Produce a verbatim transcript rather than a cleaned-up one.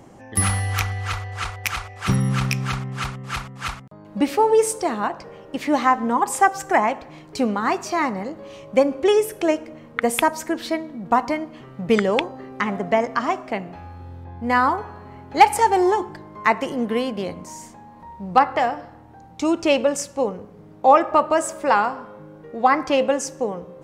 Before we start, if you have not subscribed to my channel, then please click the subscription button below and the bell icon. Now, let's have a look at the ingredients. Butter, two tablespoons. All-purpose flour, one tablespoon.